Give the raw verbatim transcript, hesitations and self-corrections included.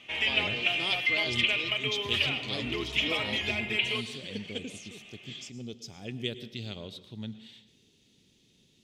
Da gibt es immer nur Zahlenwerte, die herauskommen.